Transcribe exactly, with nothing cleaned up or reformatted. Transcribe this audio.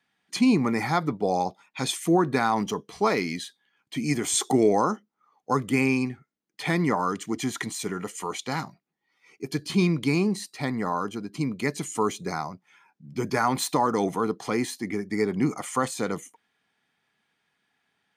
team, when they have the ball, has four downs or plays to either score or gain ten yards, which is considered a first down. If the team gains ten yards or the team gets a first down, the downs start over, the place to get to get a new a fresh set of